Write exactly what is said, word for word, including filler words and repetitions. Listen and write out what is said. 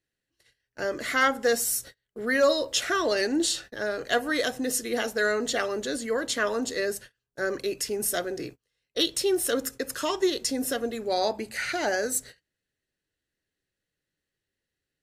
um, have this real challenge. Uh, every ethnicity has their own challenges. Your challenge is um, eighteen seventy. eighteen, so it's, it's called the eighteen seventy wall because